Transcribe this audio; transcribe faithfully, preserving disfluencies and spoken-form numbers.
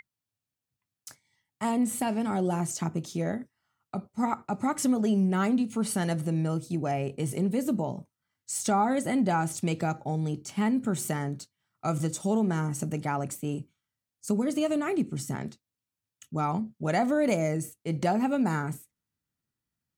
And seven, our last topic here, appro- approximately ninety percent of the Milky Way is invisible. Stars and dust make up only ten percent of the total mass of the galaxy. So where's the other ninety percent? Well, whatever it is, it does have a mass